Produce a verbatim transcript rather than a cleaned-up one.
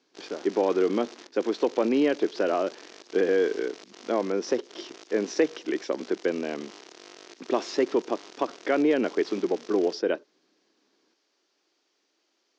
i badrummet. Så jag får stoppa ner typ så här, eh, ja men säck, en säck liksom, typ en eh, plastsäck för att packa ner den här skit så inte bara blåser rätt.